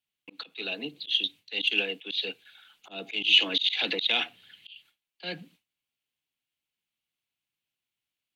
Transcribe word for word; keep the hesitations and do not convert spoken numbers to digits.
隔壁了呢，就是再去了都是啊，平时上下的下，但